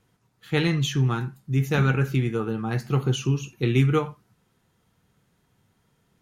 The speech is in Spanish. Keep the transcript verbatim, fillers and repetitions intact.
Helen Schuman dice haber recibido del Maestro Jesús el libro